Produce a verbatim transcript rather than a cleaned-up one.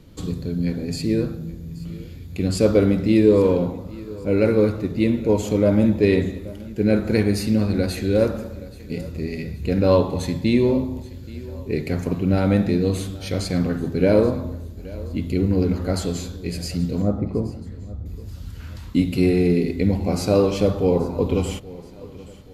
Estoy muy agradecido, que nos ha permitido a lo largo de este tiempo solamente tener tres vecinos de la ciudad este, que han dado positivo, eh, que afortunadamente dos ya se han recuperado y que uno de los casos es asintomático, y que hemos pasado ya por otros